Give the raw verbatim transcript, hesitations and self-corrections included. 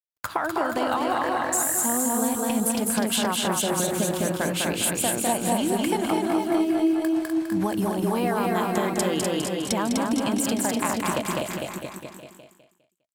Cargo, they all are. So let Instacart shoppers overthink your groceries so that you can overthink what you'll wear on that third date. Download the Instacart app to get it.